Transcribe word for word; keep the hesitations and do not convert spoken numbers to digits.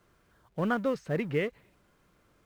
ᱚᱱᱟ ᱫᱚ ᱥᱟᱹᱨᱤᱜᱮ ?